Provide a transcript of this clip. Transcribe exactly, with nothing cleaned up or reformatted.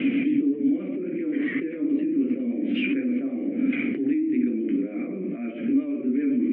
Isto mostra que é uma situação de suspensão política muito grave. Acho que nós devemos